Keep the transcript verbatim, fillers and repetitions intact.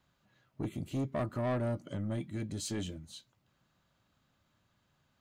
We can keep our guard up and make good decisions.